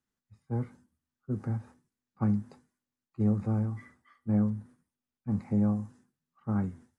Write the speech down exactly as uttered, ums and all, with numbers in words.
Uthr, rhywbeth, paent, gulddail, mewn, angheuol, rhai.